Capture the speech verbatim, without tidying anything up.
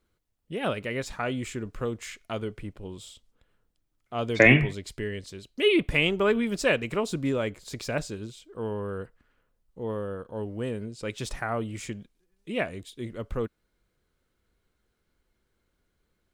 yeah, like I guess how you should approach other people's other pain? people's experiences. Maybe pain, but like we even said, it could also be like successes or or or wins. Like just how you should, yeah, ex- approach.